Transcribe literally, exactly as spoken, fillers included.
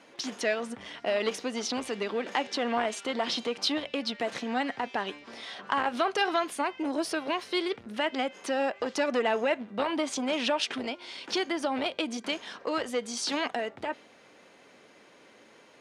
Peters. Euh, l'exposition se déroule actuellement à la Cité de l'Architecture et du Patrimoine à Paris. À vingt heures vingt-cinq, nous recevrons Philippe Valette, euh, auteur de la web bande dessinée Georges Clooney, qui est désormais édité aux éditions euh, Tap.